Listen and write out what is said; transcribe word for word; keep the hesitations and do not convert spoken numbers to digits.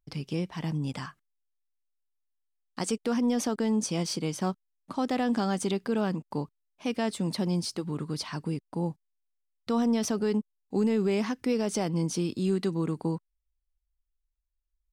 되길 바랍니다. 아직도 한 녀석은 지하실에서 커다란 강아지를 끌어안고 해가 중천인지도 모르고 자고 있고, 또 한 녀석은 오늘 왜 학교에 가지 않는지 이유도 모르고